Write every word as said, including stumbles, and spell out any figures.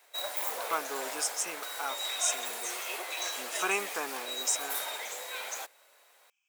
cuando ellos se, a, se enfrentan a esa